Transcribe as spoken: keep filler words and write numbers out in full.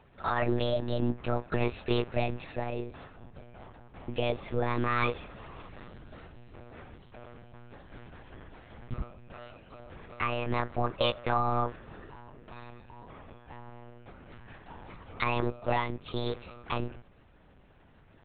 Armin into crispy French fries. Guess who am I? I am a potato. I am crunchy and